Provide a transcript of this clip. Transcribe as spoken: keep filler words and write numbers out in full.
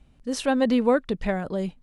This remedy worked, apparently.